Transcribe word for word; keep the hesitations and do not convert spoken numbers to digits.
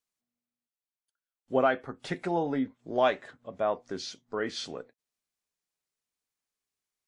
What I particularly like about this bracelet